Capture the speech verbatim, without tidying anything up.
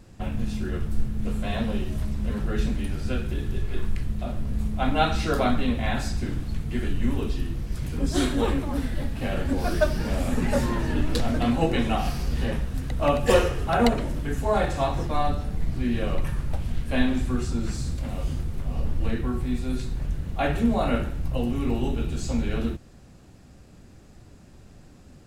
History of the family immigration visas. It, it, it, it, uh, I'm not sure if I'm being asked to give a eulogy to the sibling category. Uh, I'm, I'm hoping not. Okay. Uh, but I don't. Before I talk about the uh, families versus uh, uh, labor visas, I do want to allude a little bit to some of the other